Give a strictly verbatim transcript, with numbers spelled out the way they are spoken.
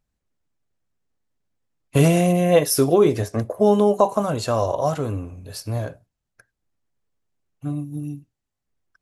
ええ、すごいですね。効能がかなりじゃああるんですね。うん。